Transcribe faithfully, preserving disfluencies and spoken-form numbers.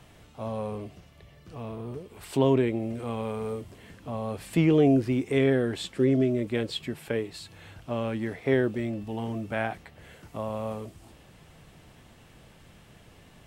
uh, uh, floating, uh, uh, feeling the air streaming against your face, uh, your hair being blown back. Uh,